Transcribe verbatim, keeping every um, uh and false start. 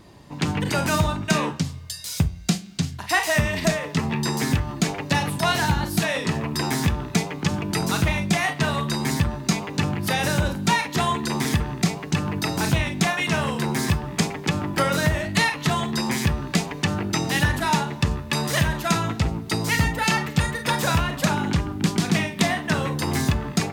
No, no, no. Hey, hey, hey. That's what I say. I can't get no satisfaction. I can't get me no girly action. And I try, and I try, and I try, try, try, try, try. I can't get no